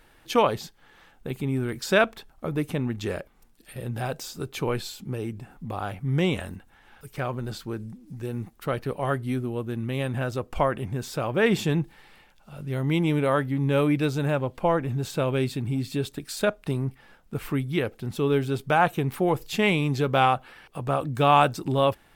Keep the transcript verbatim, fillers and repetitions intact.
choice. They can either accept or they can reject. And that's the choice made by man. The Calvinists would then try to argue that, well, then man has a part in his salvation. Uh, the Arminian would argue, no, he doesn't have a part in his salvation. He's just accepting the free gift. And so there's this back and forth change about, about God's love.